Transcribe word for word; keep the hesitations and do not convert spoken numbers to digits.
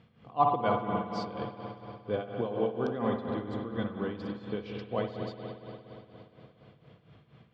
Aquabathing might say that, well, what we're going to do is we're going to raise these fish twice as